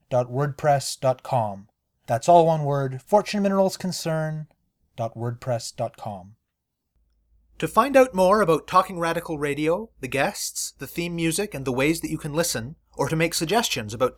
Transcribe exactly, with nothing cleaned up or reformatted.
dot wordpress dot com. That's all one word, fortune minerals concern dot wordpress dot com. To find out more about Talking Radical Radio, the guests, the theme music, and the ways that you can listen, or to make suggestions about